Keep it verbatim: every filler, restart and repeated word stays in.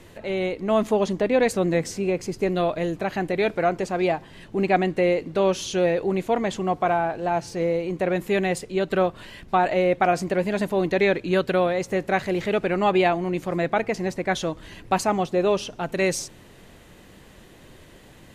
Eh, no en fuegos interiores, donde sigue existiendo el traje anterior, pero antes había únicamente dos eh, uniformes, uno para las eh, intervenciones y otro para, eh, para las intervenciones en fuego interior y otro este traje ligero, pero no había un uniforme de parques. En este caso pasamos de dos a tres